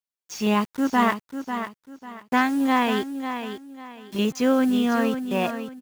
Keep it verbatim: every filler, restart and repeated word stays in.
市役場さんがい議場において